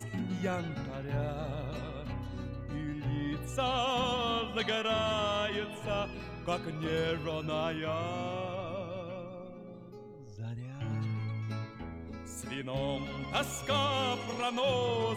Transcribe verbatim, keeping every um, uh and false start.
янтаря, и лица загораются, как нежная заря. С вином тоска проносится